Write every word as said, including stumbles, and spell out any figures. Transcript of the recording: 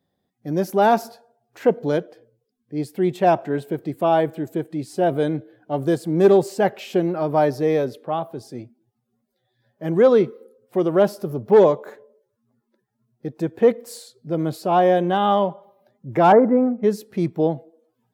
In this last triplet, these three chapters, fifty-five through fifty-seven, of this middle section of Isaiah's prophecy, and really for the rest of the book, it depicts the Messiah now guiding His people